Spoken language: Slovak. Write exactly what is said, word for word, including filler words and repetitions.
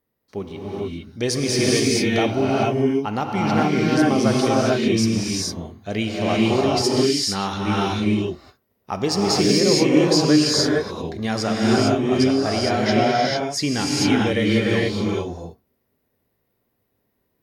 Vezmi si veľkú tabuľu a napíš na ňu nezmazateľné písmo. Rýchla korisť, náhľu. A vezmi si vierohodných svedkov, kňaza Úza a Zachariáša, syna Jeberechiovho.